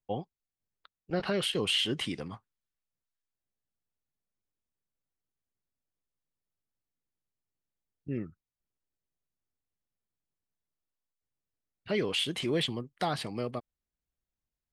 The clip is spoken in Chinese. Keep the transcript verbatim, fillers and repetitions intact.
哦，那它又是有实体的吗？嗯，它有实体，为什么大小没有办法？